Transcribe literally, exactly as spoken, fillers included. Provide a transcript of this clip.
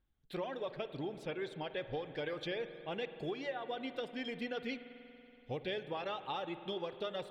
ત્રણ વખત room service માટે ફોન કર્યો છે અને કોઈએ આવવાની તસદી લીધી નથી. હોટેલ દ્વારા આ રીતનું વર્તન